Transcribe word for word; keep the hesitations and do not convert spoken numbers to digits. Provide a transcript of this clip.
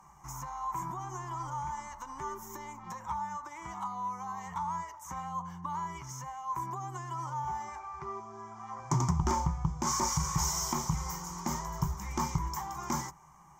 One little lie, then I think that I'll be alright. I tell myself one little lie.